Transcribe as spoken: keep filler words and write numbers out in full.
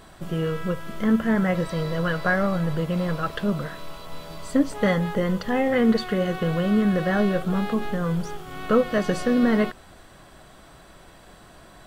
do with Empire magazine that went viral in the beginning of October. Since then, the entire industry has been weighing in the value of Marvel films, both as a cinematic